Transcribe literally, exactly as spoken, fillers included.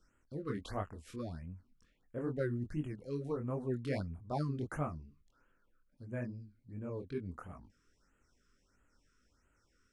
Nobody talked of flying. Everybody repeated over and over again, bound to come. And then, you know, it didn't come.